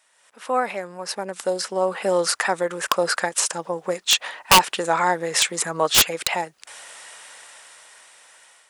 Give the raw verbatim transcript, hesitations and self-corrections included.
Before him was one of those low hills covered with close-cut stubble which, after the harvest, resembled shaved heads.